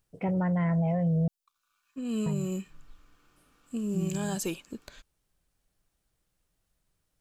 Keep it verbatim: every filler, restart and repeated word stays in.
กันมานานแล้วอย่างนี้อืมอืมอืนั่นน่ะมสิ